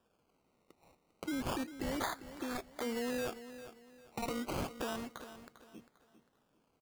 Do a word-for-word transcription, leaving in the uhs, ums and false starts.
Луи Армстронг.